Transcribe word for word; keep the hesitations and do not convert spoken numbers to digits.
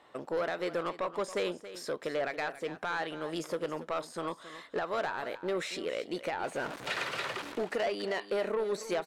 ancora vedono poco senso che le ragazze imparino, visto che non possono lavorare né uscire di casa. Ucraina e Russia